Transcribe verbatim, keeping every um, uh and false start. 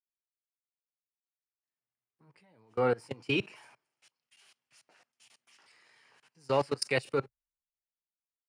Okay, we'll go to Cintiq. This is also Sketchbook